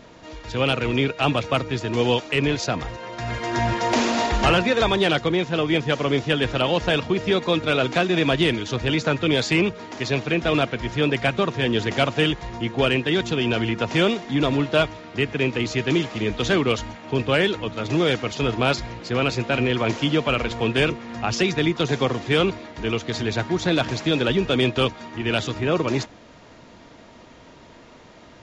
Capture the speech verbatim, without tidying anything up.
Se van a reunir ambas partes de nuevo en el Sama. A las diez de la mañana comienza la Audiencia Provincial de Zaragoza el juicio contra el alcalde de Mayén, el socialista Antonio Asín, que se enfrenta a una petición de catorce años de cárcel y cuarenta y ocho de inhabilitación y una multa de treinta y siete mil quinientos euros. Junto a él, otras nueve personas más se van a sentar en el banquillo para responder a seis delitos de corrupción de los que se les acusa en la gestión del ayuntamiento y de la sociedad urbanística.